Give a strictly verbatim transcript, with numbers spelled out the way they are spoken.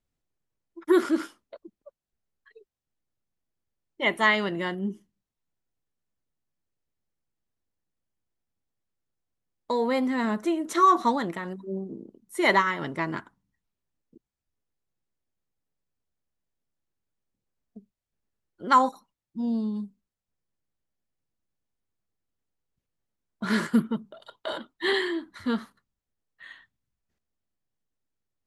เสียใจเหมือนกันโอเว่นใช่ไหมคะจริงชอบเขาเหมือนกันเสียดายเหมือนกันอะเราอืม